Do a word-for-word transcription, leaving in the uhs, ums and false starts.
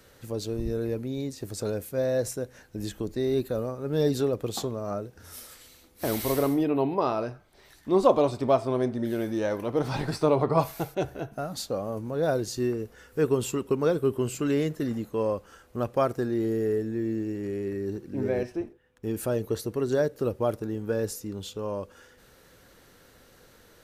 ci faccio venire gli amici, faccio le feste, la discoteca, no? La mia isola personale. È un programmino non male. Non so però se ti bastano venti milioni di euro per fare questa roba qua. Ah, non so, magari, sì. Consul- magari col consulente gli dico una parte li, li, li investi, li fai in questo progetto, la parte li investi, non so,